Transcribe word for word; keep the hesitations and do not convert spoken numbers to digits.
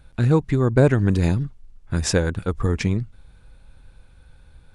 "I hope you are better, madame," I said, approaching.